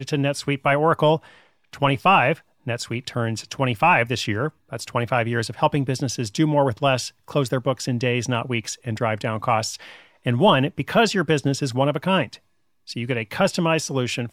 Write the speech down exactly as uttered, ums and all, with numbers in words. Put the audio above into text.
to NetSuite by Oracle. twenty-five, NetSuite turns twenty-five this year. That's twenty-five years of helping businesses do more with less, close their books in days, not weeks, and drive down costs. And one, because your business is one of a kind. So you get a customized solution